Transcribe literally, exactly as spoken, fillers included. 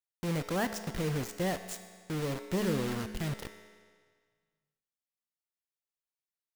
Who neglects to pay his debts, who will bitterly repent it.